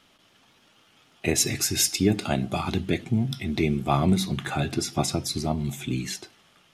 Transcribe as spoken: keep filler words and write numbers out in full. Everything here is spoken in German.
Es existiert ein Badebecken, in dem warmes und kaltes Wasser zusammenfließt.